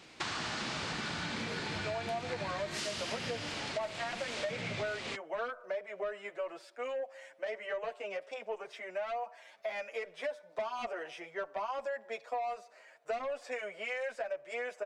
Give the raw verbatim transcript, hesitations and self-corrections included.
Going on in the world, you begin to look at what's happening, maybe where you work, maybe where you go to school, maybe you're looking at people that you know, and it just bothers you. You're bothered because those who use and abuse the